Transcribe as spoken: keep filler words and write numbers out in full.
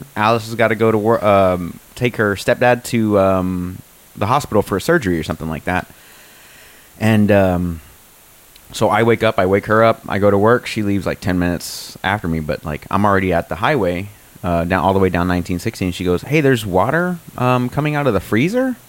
Alice has got to go to work, um, take her stepdad to um, the hospital for a surgery or something like that. And um, so I wake up, I wake her up, I go to work. She leaves like ten minutes after me, but like I'm already at the highway, uh, down all the way down nineteen sixty. And she goes, "Hey, there's water um, coming out of the freezer."